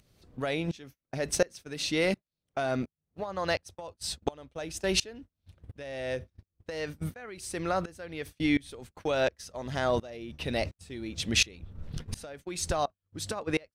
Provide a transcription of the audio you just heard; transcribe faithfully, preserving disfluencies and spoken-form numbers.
range of headsets for this year. Um, one on Xbox, one on PlayStation. They're they're very similar. There's only a few sort of quirks on how they connect to each machine. So if we start, we'll start with the